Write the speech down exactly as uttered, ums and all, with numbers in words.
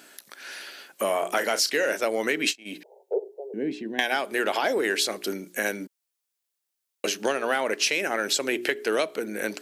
uh, I got scared. I thought, well, maybe she maybe she ran out near the highway or something and was running around with a chain on her, and somebody picked her up and, and